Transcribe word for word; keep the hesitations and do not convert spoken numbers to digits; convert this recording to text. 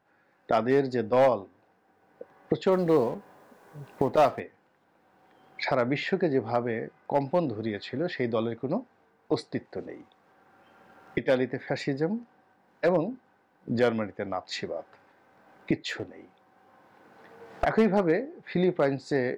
তাদের যে দল প্রচণ্ড প্রতাপে সারা বিশ্বকে যেভাবে কম্পন ধরিয়েছিল, সেই দলের কোনো অস্তিত্ব নেই। ইতালিতে ফ্যাসিজম এবং জার্মানিতে নাৎসিবাদ, কিচ্ছু নেই। একইভাবে ফিলিপাইন্সে